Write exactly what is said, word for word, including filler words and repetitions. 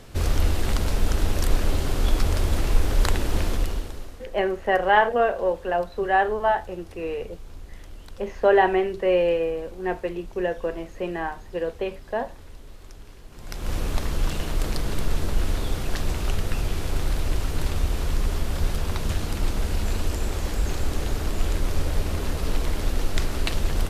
Encerrarlo o clausurarla en que es solamente una película con escenas grotescas.